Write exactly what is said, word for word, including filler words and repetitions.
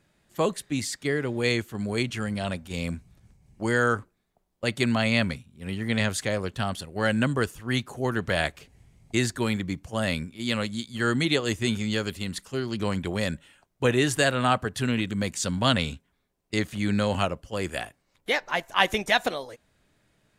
folks be scared away from wagering on a game where, like in Miami, you know, you're going to have Skylar Thompson, where a number three quarterback is going to be playing. You know, you're immediately thinking the other team's clearly going to win. But is that an opportunity to make some money if you know how to play that? Yeah, I, I think definitely.